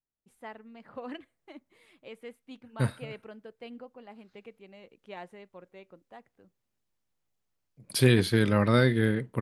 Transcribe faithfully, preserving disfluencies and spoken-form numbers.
pisar mejor ese estigma que de pronto tengo con la gente que tiene, que hace deporte de contacto. Sí, sí, la verdad es que